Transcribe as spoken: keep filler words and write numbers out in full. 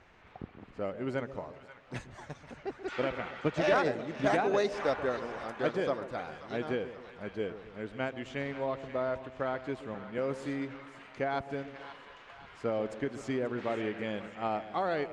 So it was in a car. But I found it. But you hey, got it. You, you pack away it. stuff during, uh, during the summertime. I know? did. I did. There's Matt Duchesne walking by after practice, Roman Yossi, captain. So it's good to see everybody again. Uh, all right.